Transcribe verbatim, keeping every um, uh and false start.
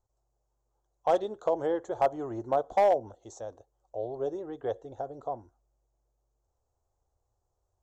"I didn't come here to have you read my palm," he said, already regretting having come.